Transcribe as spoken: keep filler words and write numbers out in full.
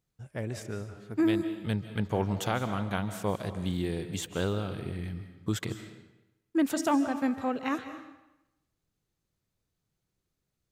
alle steder. Så Men, men, men Poul, hun takker mange gange for, at vi, øh, vi spreder øh, budskabet. Men forstår hun godt, hvem Poul er?